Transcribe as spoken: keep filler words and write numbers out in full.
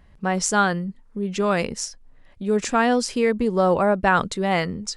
My son, rejoice. Your trials here below are about to end.